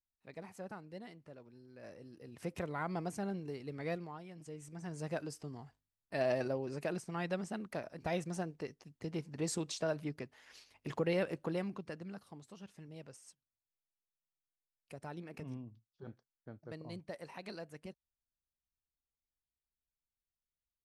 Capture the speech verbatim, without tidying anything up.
مجال الحسابات عندنا، انت لو ال- ال- الفكره العامه مثلا ل- لمجال معين زي مثلا الذكاء الاصطناعي. آه لو الذكاء الاصطناعي ده مثلا ك... انت عايز مثلا ت- ت- تبتدي تدرسه وتشتغل فيه وكده. الكليه الكليه ممكن تقدم لك خمستاشر في المية بس كتعليم اكاديمي. امم فهمت فهمتك بان اه. انت الحاجه اللي هتذاكرها